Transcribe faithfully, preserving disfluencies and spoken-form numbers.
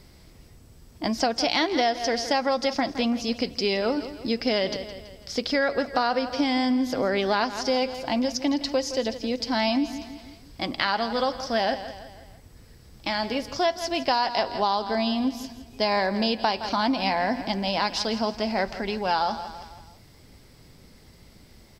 And so to end this, there's several different things you could do. You could secure it with bobby pins or elastics. I'm just going to twist it a few times and add a little clip. And these clips we got at Walgreens. They're made by Conair, and they actually hold the hair pretty well.